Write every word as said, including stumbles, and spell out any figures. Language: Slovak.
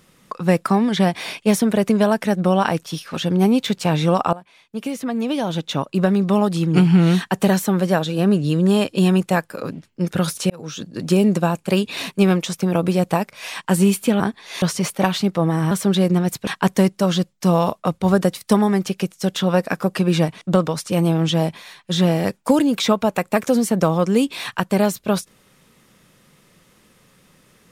vekom, že ja som predtým veľakrát bola aj ticho, že mňa niečo ťažilo, ale niekedy som ani nevedela, že čo, iba mi bolo divne. Mm-hmm. A teraz som vedela, že je mi divne, je mi tak proste už deň, dva, tri, neviem, čo s tým robiť a tak. A zistila, proste strašne pomáha. Som, že jedna vec, a to je to, že to povedať v tom momente, keď to človek ako keby, že blbosť, ja neviem, že, že kurník šopa, tak takto sme sa dohodli a teraz proste